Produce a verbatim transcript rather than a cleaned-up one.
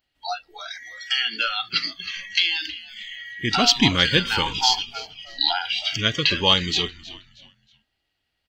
by the way. And, uh, and... It must be my headphones. And I thought the volume was okay.